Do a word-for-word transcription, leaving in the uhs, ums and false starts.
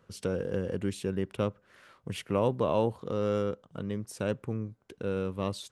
was ich da äh, durcherlebt habe. Und ich glaube auch, äh, an dem Zeitpunkt äh, war es